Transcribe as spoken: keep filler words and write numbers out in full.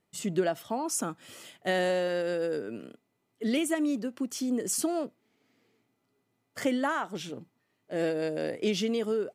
sud de la France. Euh, les amis de Poutine sont très larges euh, et généreux